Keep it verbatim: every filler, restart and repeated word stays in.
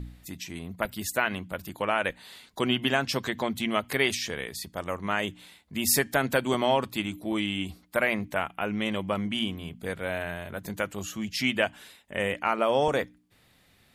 in Pakistan in particolare, con il bilancio che continua a crescere. Si parla ormai di settantadue morti, di cui trenta almeno bambini, per eh, l'attentato suicida eh, a Lahore.